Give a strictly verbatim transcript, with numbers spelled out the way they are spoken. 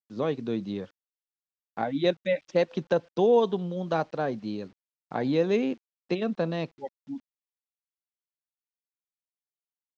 Olha que doideira. Aí ele percebe que tá todo mundo atrás dele. Aí ele tenta, né?